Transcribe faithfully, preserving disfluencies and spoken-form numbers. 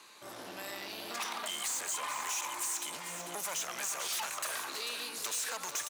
I sezon myśliwski uważamy za otwarte. Do schaboczki